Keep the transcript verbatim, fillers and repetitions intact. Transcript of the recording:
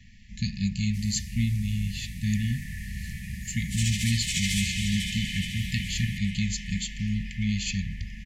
Again, this screen military treatment based on rationality and protection against expropriation.